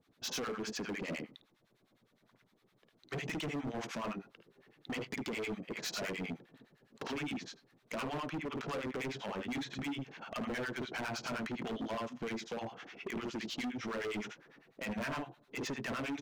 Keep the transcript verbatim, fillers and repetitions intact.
service to the game. Make the game more fun. Make the game exciting. Please. I want people to play baseball. It used to be America's pastime. People loved baseball. It was a huge rave. And now it's a dying